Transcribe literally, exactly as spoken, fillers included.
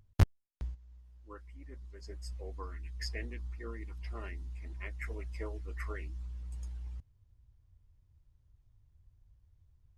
Repeated visits over an extended period of time can actually kill the tree.